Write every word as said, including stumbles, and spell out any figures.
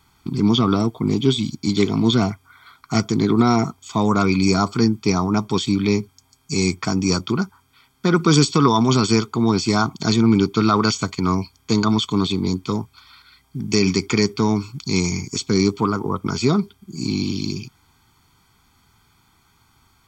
hemos hablado con ellos y, y llegamos a, a tener una favorabilidad frente a una posible eh, candidatura. Pero pues esto lo vamos a hacer, como decía hace unos minutos Laura, hasta que no tengamos conocimiento del decreto eh, expedido por la gobernación y